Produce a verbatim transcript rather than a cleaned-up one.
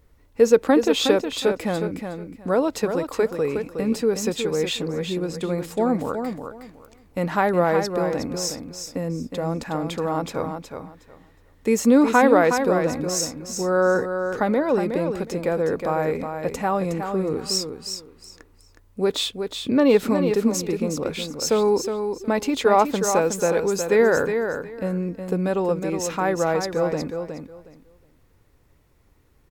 His apprenticeship, His apprenticeship took him, took him relatively, relatively quickly, quickly into a situation where he was doing farm work, work in high-rise buildings, buildings in downtown, downtown Toronto. Toronto. These new These high-rise new buildings, buildings were primarily, primarily being put together, together by, by Italian, Italian crews, crews which, which many of whom many didn't, of whom speak, didn't English. speak English. So, so my teacher my often teacher says that it was there, there in, in the middle of the these high-rise buildings. Building.